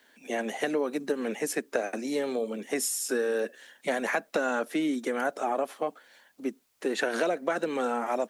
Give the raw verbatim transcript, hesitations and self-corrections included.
يعني حلوة جدا من حيث التعليم ومن حيث آه، يعني حتى في جامعات أعرفها بتشغلك بعد ما على